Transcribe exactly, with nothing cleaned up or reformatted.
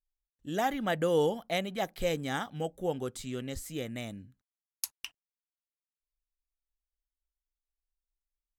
Larry Madowo en ja Kenya mokwongo tiyo ne C N N.